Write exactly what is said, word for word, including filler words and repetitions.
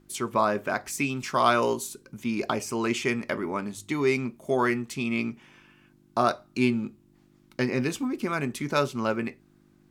survive vaccine trials, the isolation everyone is doing, quarantining. Uh, in and, and this movie came out in two thousand eleven.